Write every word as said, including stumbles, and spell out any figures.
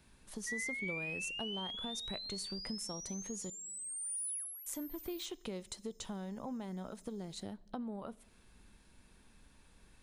Offices of lawyers are likewise practiced with consulting physicians. Sympathy should give to the tone or manner of the letter a more